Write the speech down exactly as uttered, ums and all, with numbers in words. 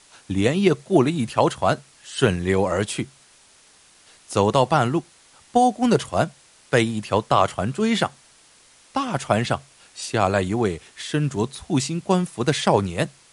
连夜雇了一条船，顺流而去。走到半路，包公的船被一条大船追上，大船上下来一位身着簇新官服的少年，